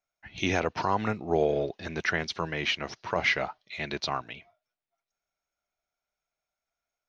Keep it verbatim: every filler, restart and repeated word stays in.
He had a prominent role in the transformation of Prussia and its army.